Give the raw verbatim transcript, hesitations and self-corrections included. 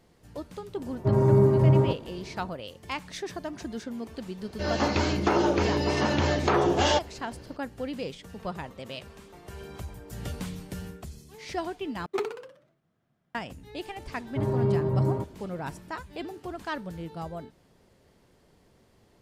অত্যন্ত গুরুত্বপূর্ণ ভূমিকা নেবে এই শহরে। একশো শতাংশ দূষণমুক্ত বিদ্যুৎ উৎপাদন এক স্বাস্থ্যকর পরিবেশ উপহার দেবে। শহরটির নাম এখানে থাকবে না কোনো যানবাহন, কোনো রাস্তা এবং কোনো কার্বন নির্গমন।